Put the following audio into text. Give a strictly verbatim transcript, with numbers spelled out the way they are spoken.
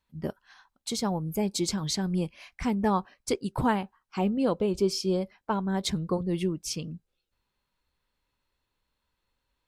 的。至少我们在职场上面看到这一块还没有被这些爸妈成功的入侵。